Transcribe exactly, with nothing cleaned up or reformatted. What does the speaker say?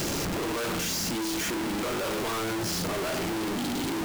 emergencies treatment blood lines, like